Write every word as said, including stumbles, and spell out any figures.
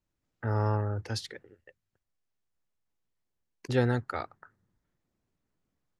ああ、確かにね。じゃあなんか、